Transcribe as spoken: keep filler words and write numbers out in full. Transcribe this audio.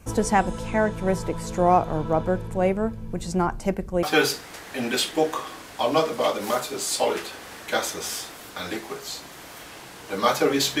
It does have a characteristic straw or rubber flavor, which is not typically... Matters in this book are not about the matter's solid gases and liquids. The matter we speak